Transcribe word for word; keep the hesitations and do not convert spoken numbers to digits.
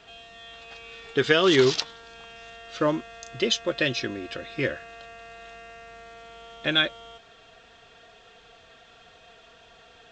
the value from this potentiometer here. And I